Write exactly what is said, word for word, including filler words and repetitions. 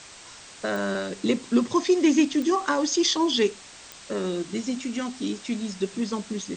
Euh, les, le profil des étudiants a aussi changé. Euh, des étudiants qui utilisent de plus en plus les